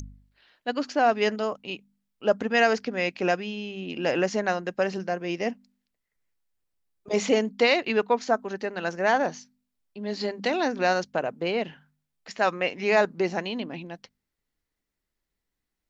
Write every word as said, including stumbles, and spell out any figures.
La cosa que estaba viendo y la primera vez que me que la vi, la, la escena donde aparece el Darth Vader, me senté y veo cómo estaba correteando en las gradas. Y me senté en las gradas para ver. Que estaba, me, llega al Besanín, imagínate.